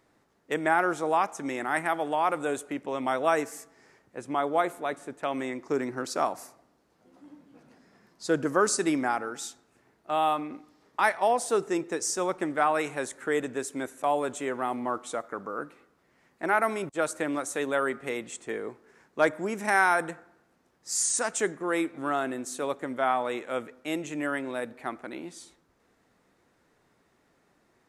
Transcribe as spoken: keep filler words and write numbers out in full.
It matters a lot to me, and I have a lot of those people in my life, as my wife likes to tell me, including herself. So diversity matters. Um, I also think that Silicon Valley has created this mythology around Mark Zuckerberg. And I don't mean just him, let's say Larry Page too. Like, we've had such a great run in Silicon Valley of engineering-led companies.